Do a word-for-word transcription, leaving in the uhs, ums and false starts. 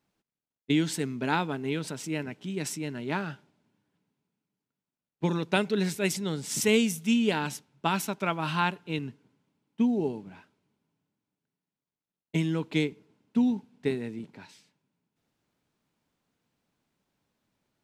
Ellos sembraban, ellos hacían aquí, hacían allá. Por lo tanto, les está diciendo, en seis días vas a trabajar en tu obra, en lo que tú te dedicas.